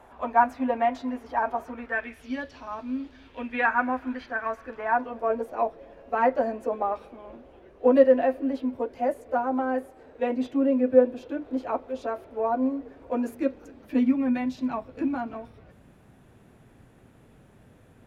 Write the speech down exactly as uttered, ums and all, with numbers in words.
und ganz viele Menschen, die sich einfach solidarisiert haben. Und wir haben hoffentlich daraus gelernt und wollen es auch weiterhin so machen. Ohne den öffentlichen Protest damals wären die Studiengebühren bestimmt nicht abgeschafft worden. Und es gibt für junge Menschen auch immer noch